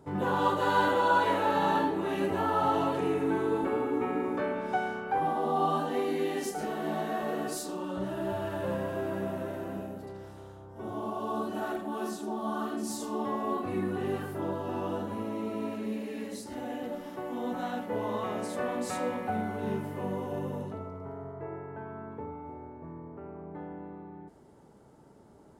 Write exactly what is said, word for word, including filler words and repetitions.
Now that I am without you, all is desolate. All that was once so beautiful is dead. All that was once so beautiful.